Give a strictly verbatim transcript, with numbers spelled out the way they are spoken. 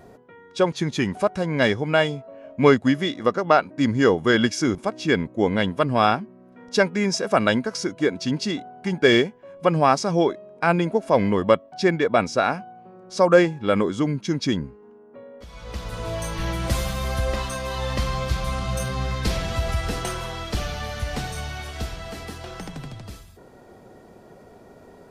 Trong chương trình phát thanh ngày hôm nay, mời quý vị và các bạn tìm hiểu về lịch sử phát triển của ngành văn hóa. Trang tin sẽ phản ánh các sự kiện chính trị, kinh tế, văn hóa xã hội, an ninh quốc phòng nổi bật trên địa bàn xã. Sau đây là nội dung chương trình.